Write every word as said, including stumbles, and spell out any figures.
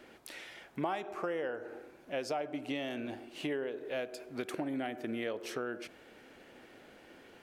My prayer as I begin here at the twenty-ninth and Yale Church